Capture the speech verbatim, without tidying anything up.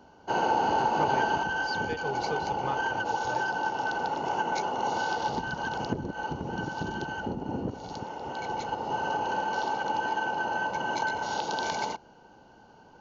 Probably all sorts of map level plays.